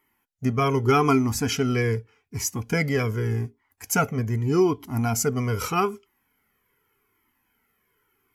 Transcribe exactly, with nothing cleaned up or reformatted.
דיברנו גם על נושא של אסטרטגיה וקצת מדיניות, הנעשה במרחב.